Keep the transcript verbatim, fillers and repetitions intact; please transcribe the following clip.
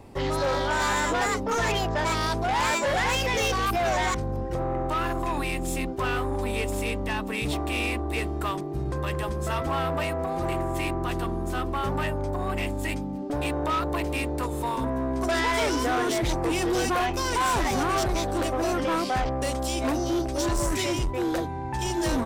Повыси, повыси таблички пинком. Пойдем за мамой улицы, пойдем за мамой улицы. И папой петухом. Пойдешь погулять, пойдешь погулять. Дадим ужасы и нам